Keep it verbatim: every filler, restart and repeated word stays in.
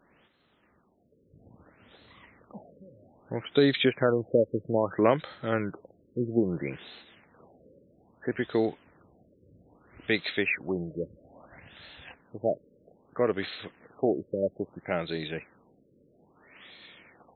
Well, Steve's just had himself a nice lump and he's whinging. Typical big fish whinger. In fact, got to be forty-five, fifty pounds easy.